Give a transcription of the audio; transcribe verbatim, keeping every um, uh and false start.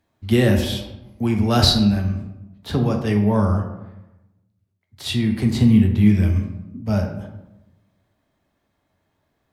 gifts, we've lessened them to what they were to continue to do them. But